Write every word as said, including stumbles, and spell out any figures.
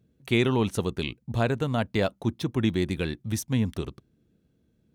കേരളോത്സവത്തിൽ ഭരതനാട്യ കുച്ചുപ്പുടി വേദികൾ വിസ്മയം തീർത്തു